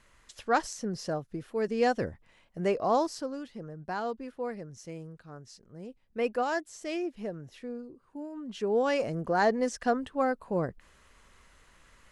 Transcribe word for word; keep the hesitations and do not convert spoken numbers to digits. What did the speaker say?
thrusts himself before the other, and they all salute him and bow before him, saying constantly, "May God save him, through whom joy and gladness come to our court."